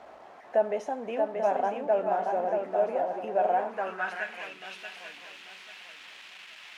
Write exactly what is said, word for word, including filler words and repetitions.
També se'n diu barranc del Mas de la Victòria i barranc del Mas de Coll.